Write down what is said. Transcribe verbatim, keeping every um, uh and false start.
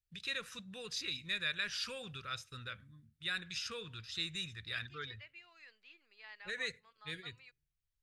Bir kere futbol şey ne derler? Şovdur aslında. Yani bir şovdur, şey değildir yani böyle. Neticede bir oyun değil mi? Yani Evet, apartmanın evet. anlamı yok.